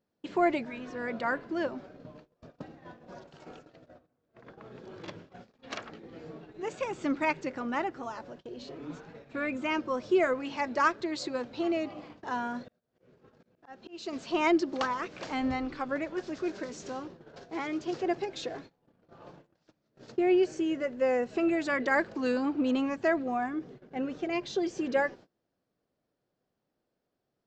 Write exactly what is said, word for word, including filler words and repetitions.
Four degrees or a dark blue. This has some practical medical applications. For example, here we have doctors who have painted uh, a patient's hand black and then covered it with liquid crystal and taken a picture. Here you see that the fingers are dark blue, meaning that they're warm, and we can actually see dark